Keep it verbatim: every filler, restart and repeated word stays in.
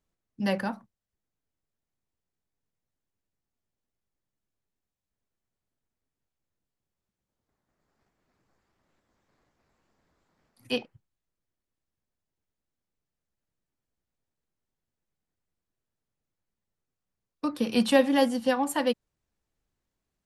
D'accord. Et ok. Et tu as vu la différence avec...